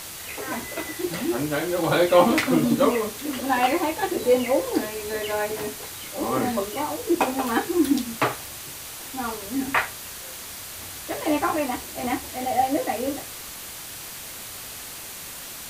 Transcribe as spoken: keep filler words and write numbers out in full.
Anh thấy đâu phải có đúng luôn. Bữa nay thấy có thịt tiên uống rồi rồi rồi uống mừng có uống gì không mà. Ngon vậy hả? Chấm đây nè con đây nè, đây nè, đây nè, nước này nước này.